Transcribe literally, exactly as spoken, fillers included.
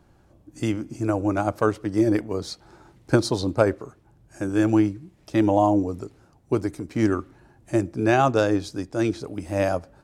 You know, when I first began, it was pencils and paper, and then we came along with the, with the computer. And nowadays, the things that we have